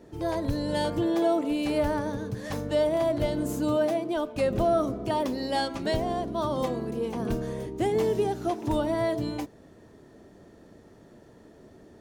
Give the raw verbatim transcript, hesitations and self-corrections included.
La gloria del ensueño que evoca la memoria del viejo puente.